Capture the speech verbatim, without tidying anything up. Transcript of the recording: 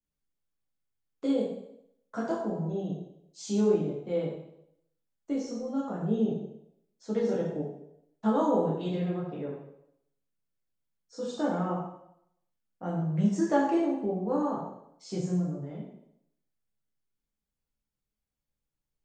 で、片方に塩入れて、で、その中に、それぞれこう、卵を入れるわけよ。そしたら、あの、水だけの方は沈むのね。